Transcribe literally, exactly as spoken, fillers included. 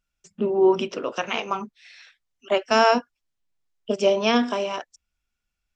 duo gitu loh karena emang mereka kerjanya kayak